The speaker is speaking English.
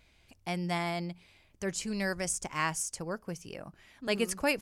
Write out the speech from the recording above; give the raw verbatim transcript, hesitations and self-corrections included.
and then they're too nervous to ask to work with you. Like, mm-hmm. it's quite